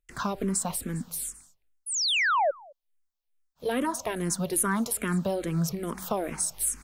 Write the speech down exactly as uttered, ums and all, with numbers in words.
Carbon assessments. LiDAR scanners were designed to scan buildings, not forests.